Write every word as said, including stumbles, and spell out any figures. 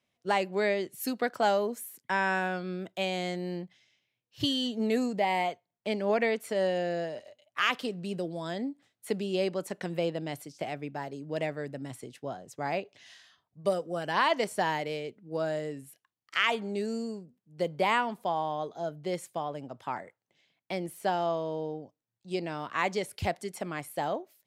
Like, we're super close. Um, and he knew that in order to, I could be the one to be able to convey the message to everybody, whatever the message was, right? But what I decided was I knew the downfall of this falling apart. And so, you know, I just kept it to myself.